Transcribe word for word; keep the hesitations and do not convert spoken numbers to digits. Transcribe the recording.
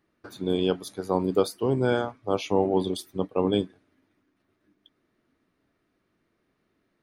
Я бы сказал, недостойное нашего возраста направление.